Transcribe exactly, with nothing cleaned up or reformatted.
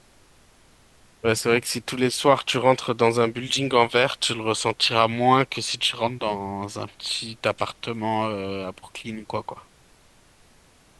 Ouais, c'est vrai que si tous les soirs tu rentres dans un building en verre, tu le ressentiras moins que si tu rentres dans un petit appartement euh, à Brooklyn ou quoi, quoi.